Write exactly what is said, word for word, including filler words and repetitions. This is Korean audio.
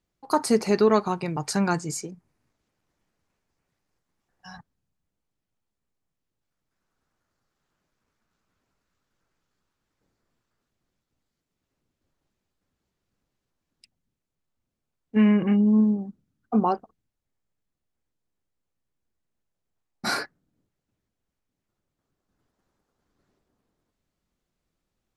똑같이 되돌아가긴 마찬가지지. 음, 음. 아, 맞아.